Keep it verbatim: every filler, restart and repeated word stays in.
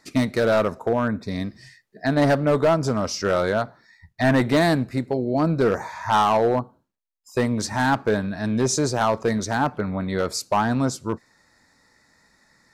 can't get out of quarantine, and they have no guns in Australia. And again, people wonder how things happen, and this is how things happen when you have spineless